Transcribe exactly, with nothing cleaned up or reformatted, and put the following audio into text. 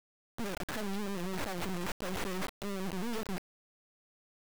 We're occurring themselves in these places, and we